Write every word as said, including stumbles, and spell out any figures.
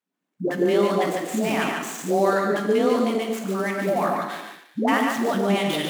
The bill as it stands, or the bill in its current form. That's what Manchin